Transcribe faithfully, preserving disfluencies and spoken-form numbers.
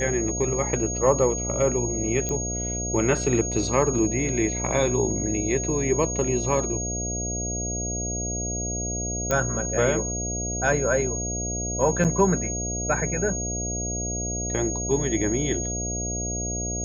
يعني ان كل واحد اتراضى وتحقق له امنيته، والناس اللي بتظهر له دي اللي يتحقق له امنيته يبطل يظهر له. فاهمك. فاهم؟ ايوه ايوه ايوه. هو كان كوميدي صح كده؟ كان كوميدي جميل.